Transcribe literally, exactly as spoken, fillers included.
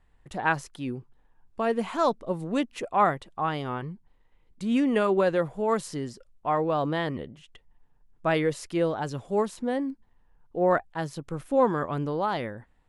to ask you, by the help of which art, Ion, do you know whether horses are well managed? By your skill as a horseman, or as a performer on the lyre?